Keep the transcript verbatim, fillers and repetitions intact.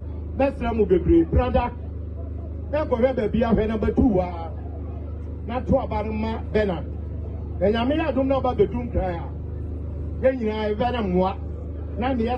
Mesra mu bebre brother. Na ko hwe baby ahwe na batuwa. Na to abarma Bernard. Enyame ya dum na ba bedum kran ya. Ye nyina e vera mmoa. Na